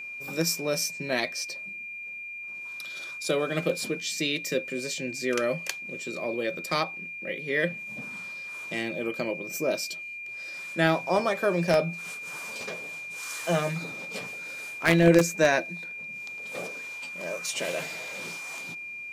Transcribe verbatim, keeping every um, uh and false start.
this list next. So we're going to put switch C to position zero, which is all the way at the top, right here, and it'll come up with this list. Now, on my Carbon Cub, um, I noticed that, yeah, let's try to